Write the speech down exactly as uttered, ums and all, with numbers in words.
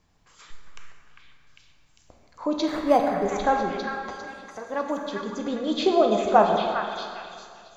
Хочешь, я тебе скажу? Разработчики тебе ничего не скажут.